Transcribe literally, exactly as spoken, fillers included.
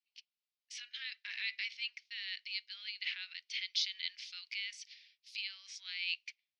sometimes I, I think the the ability to have attention and focus feels like